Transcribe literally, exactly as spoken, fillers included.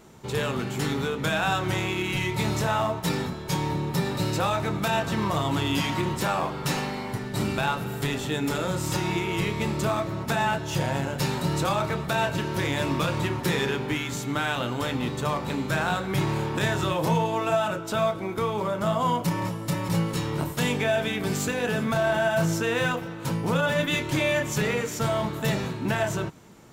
Tell the truth about me, you can talk. Talk about your mama, you can talk. About the fish in the sea, you can talk about China. Talk about Japan, but you better be smiling when you're talking about me. There's a whole lot of talking going on. I think I've even said it myself. Well, if you can't say something nice about